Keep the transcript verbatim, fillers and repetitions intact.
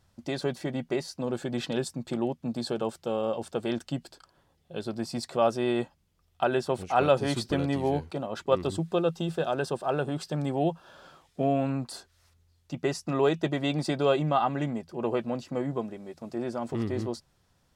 das halt für die besten oder für die schnellsten Piloten, die es halt auf der, auf der Welt gibt. Also das ist quasi alles auf allerhöchstem Niveau. Genau, Sport der mhm. Superlative, alles auf allerhöchstem Niveau. Und die besten Leute bewegen sich da immer am Limit oder halt manchmal über dem Limit. Und das ist einfach mhm. das, was